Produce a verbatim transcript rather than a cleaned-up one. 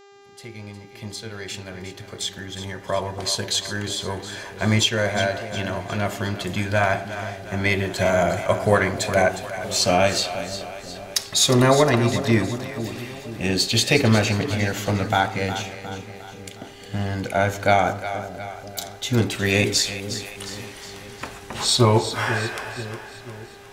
Taking into consideration that I need to put screws in here, probably six screws, so I made sure I had, you know, enough room to do that and made it uh, according to that size. So now what I need to do is just take a measurement here from the back edge, and I've got two and three eighths. So